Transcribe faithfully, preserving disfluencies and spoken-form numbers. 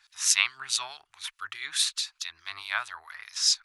The same result was produced in many other ways.